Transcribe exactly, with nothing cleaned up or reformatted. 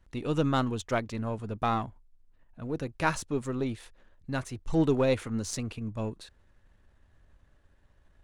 The other man was dragged in over the bow, and with a gasp of relief, Natty pulled away from the sinking boat.